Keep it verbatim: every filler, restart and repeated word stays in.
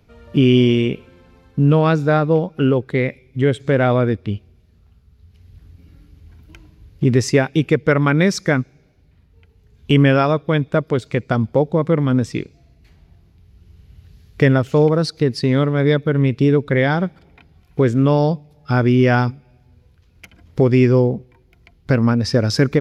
y no has dado lo que yo esperaba de ti. Y decía, y que permanezcan. Y me daba cuenta pues que tampoco ha permanecido. Que en las obras que el Señor me había permitido crear, pues no había podido permanecer, hacer que